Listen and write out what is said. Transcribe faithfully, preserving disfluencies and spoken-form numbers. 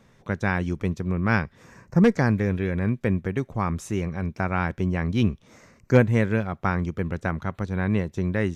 กระจายอยู่เป็นจำนวนมากทำให้การเดินเรือนั้นเป็นไปด้วยความเสี่ยงอันตรายเป็นอย่างยิ่งเกิดเหตุเรืออับปางอยู่เป็นประจำครับเพราะฉะนั้นเนี่ยจึงได้